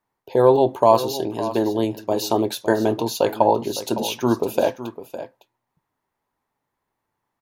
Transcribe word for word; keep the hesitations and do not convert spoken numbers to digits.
Parallel processing has been linked by some experimental psychologists to the Stroop effect.